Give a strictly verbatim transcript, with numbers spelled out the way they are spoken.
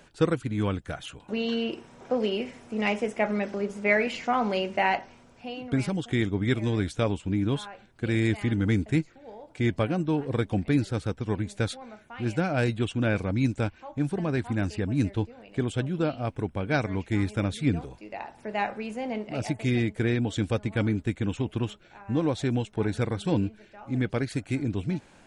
se refirió al caso. Pensamos que el gobierno de Estados Unidos cree firmemente que pagando recompensas a terroristas les da a ellos una herramienta en forma de financiamiento que los ayuda a propagar lo que están haciendo. Así que creemos enfáticamente que nosotros no lo hacemos por esa razón, y me parece que en dos mil